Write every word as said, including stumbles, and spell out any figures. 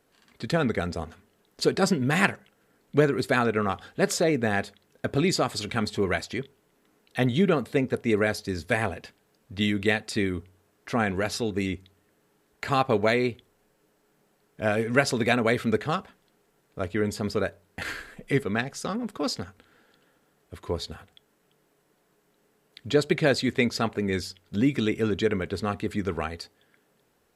to turn the guns on them. So it doesn't matter whether it was valid or not. Let's say that a police officer comes to arrest you and you don't think that the arrest is valid. Do you get to try and wrestle the cop away, uh, wrestle the gun away from the cop? Like you're in some sort of Ava Max song? Of course not. Of course not. Just because you think something is legally illegitimate does not give you the right